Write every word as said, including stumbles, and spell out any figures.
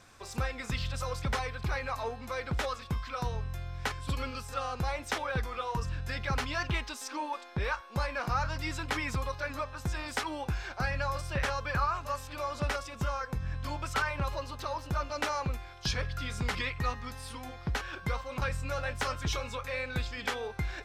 Mein Gesicht ist ausgeweitet, keine Augenweide, Vorsicht, du Clown. Zumindest sah meins vorher gut aus. Digga, mir geht es gut. Ja, meine Haare, die sind Rezo, doch dein Rap ist C S U. Einer aus der R B A, was genau soll das jetzt sagen? Du bist einer von so tausend anderen Namen. Check diesen Gegnerbezug. Davon heißen allein zwanzig schon so ähnlich wie du.